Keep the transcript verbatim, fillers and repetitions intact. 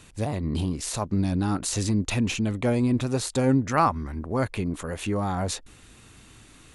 Then he suddenly announced his intention of going into the Stone Drum and working for a few hours.